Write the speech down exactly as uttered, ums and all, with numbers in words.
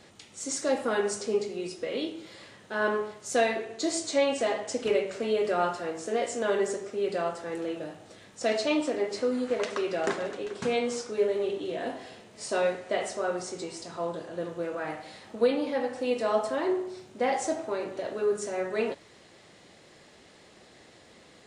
Cisco phones tend to use B, um, so just change that to get a clear dial tone. So that's known as a clear dial tone lever. So change that until you get a clear dial tone. It can squeal in your ear, so that's why we suggest to hold it a little bit away. When you have a clear dial tone, that's a point that we would say ring.